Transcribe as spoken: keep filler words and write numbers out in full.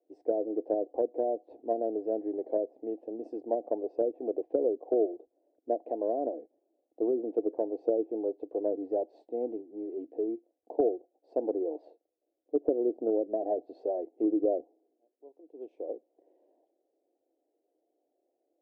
The Scars and Guitars podcast. My name is Andrew Mackay-Smith, and this is my conversation with a fellow called Matt Camerano. The reason for the conversation was to promote his outstanding new E P called Somebody Else. Let's have a listen to what Matt has to say. Here we go. Welcome to the show.